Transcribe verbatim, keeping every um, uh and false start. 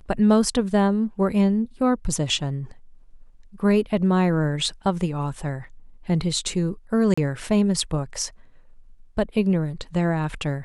but most of them were in your position, great admirers of the author and his two earlier famous books, but ignorant thereafter